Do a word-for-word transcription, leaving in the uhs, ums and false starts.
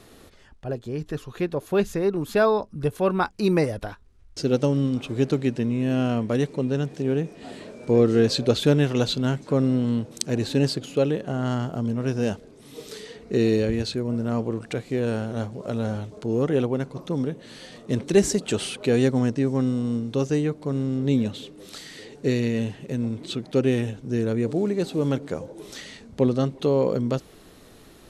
para que este sujeto fuese denunciado de forma inmediata. Se trata de un sujeto que tenía varias condenas anteriores por eh, situaciones relacionadas con agresiones sexuales a, a menores de edad. Eh, había sido condenado por ultraje a, a, a la pudor y a las buenas costumbres en tres hechos que había cometido, con dos de ellos con niños, eh, en sectores de la vía pública y supermercados. Por lo tanto, en base